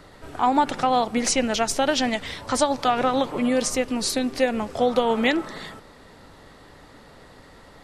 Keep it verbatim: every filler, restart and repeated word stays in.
Алматы қалалық белсенді жастары және Қазақ ұлттық аграрлық университетінің студенттерінің қолдауымен